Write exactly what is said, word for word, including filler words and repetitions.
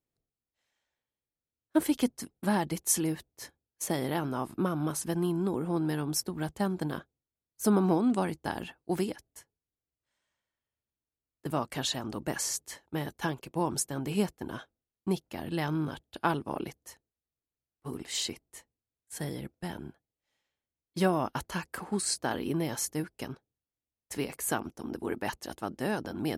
Han fick ett värdigt slut, säger en av mammas väninnor, hon med de stora tänderna. Som om hon varit där och vet. Det var kanske ändå bäst med tanke på omständigheterna, nickar Lennart allvarligt. Bullshit, säger Ben. Jag attackhostar i näsduken. Tveksamt om det vore bättre att vara död än medveten.